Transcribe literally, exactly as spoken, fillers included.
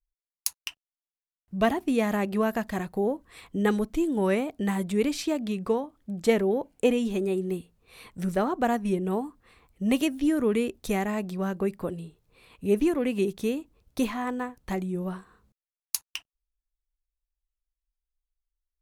Mbarathi ya rangi wa gakarakũ na mũting'oe na njuĩrĩ cia ngingo njerũ ĩrĩ ihenya-inĩ. Thutha wa mbarathi ĩno nĩ gĩthiũrũrĩ kĩa rangi wa ngoikoni. Gĩthiũrũrĩ gĩkĩ kĩhana ta riũa.